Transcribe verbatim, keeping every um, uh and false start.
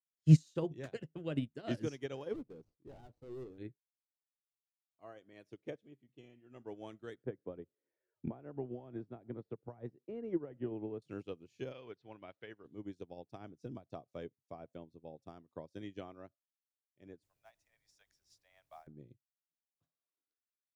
He's so yeah. good at what he does. He's going to get away with this. Yeah, absolutely. All right, man. So catch me if you can. You're number one. Great pick, buddy. My number one is not going to surprise any regular listeners of the show. It's one of my favorite movies of all time. It's in my top five, five films of all time across any genre, and it's from nineteen eighty-six. It's Stand By Me.